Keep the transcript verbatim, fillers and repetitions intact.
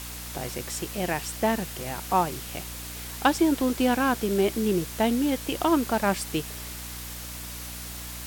ajankohtaiseksi eräs tärkeä aihe. Asiantuntijaraatimme nimittäin mietti ankarasti